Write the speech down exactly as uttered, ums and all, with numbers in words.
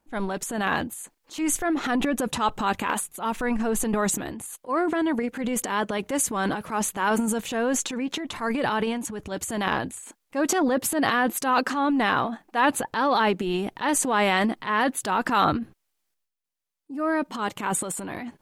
from Libsyn Ads. Choose from hundreds of top podcasts offering host endorsements, or run a reproduced ad like this one across thousands of shows to reach your target audience with Libsyn Ads. Go to libsyn ads dot com now. That's L I B S Y N ads dot com. You're a podcast listener.